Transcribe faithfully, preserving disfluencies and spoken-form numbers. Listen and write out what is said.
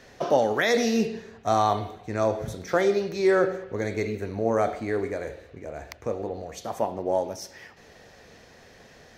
up already. Um, you know, some training gear. We're gonna get even more up here. We gotta, we gotta put a little more stuff on the wall. Let's